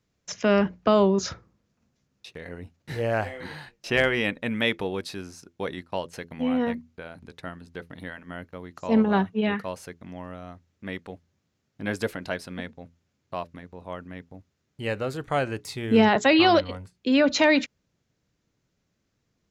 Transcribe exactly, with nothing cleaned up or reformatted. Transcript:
for bowls. Cherry. Yeah. Cherry, Cherry and, and maple, which is what you call it sycamore. Yeah. I think the, the term is different here in America. We call Similar, uh, yeah. we call sycamore uh, maple. And there's different types of maple. Soft maple, hard maple. Yeah, those are probably the two Yeah, so your ones. your cherry